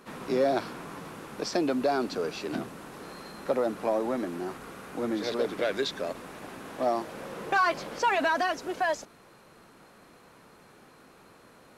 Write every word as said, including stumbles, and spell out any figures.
Yeah. They send them down to us, you know. Got to employ women now. Women's She's got to drive this car. Well... Right. Sorry about that. It's my first...